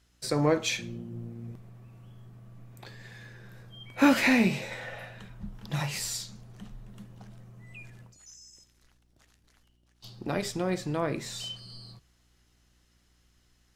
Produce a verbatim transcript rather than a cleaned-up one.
so much. Okay. Nice. Nice, nice, nice.